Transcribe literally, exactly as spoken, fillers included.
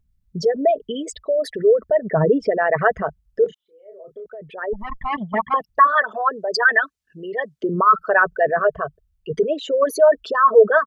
जब मैं east coast road पर गाड़ी चला रहा था तो शेयर ऑटो का ड्राइवर का लगातार हॉर्न बजाना मेरा दिमाग खराब कर रहा था। इतने शोर से और क्या होगा,